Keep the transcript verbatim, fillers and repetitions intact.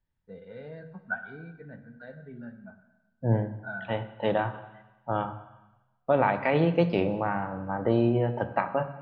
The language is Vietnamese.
để thúc đẩy cái nền kinh tế nó đi lên mà. Ừ, À, thì thì đó. Ờ, với lại cái cái chuyện mà mà đi thực tập á,